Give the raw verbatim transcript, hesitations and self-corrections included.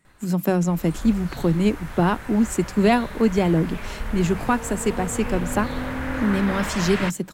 Vous en faites li, vous prenez ou pas, ou c'est ouvert au dialogue. Mais je crois que ça s'est passé comme ça. On est moins figé dans cette